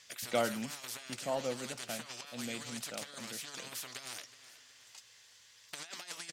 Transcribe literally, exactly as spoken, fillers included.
garden, he called over the fence and made himself understood.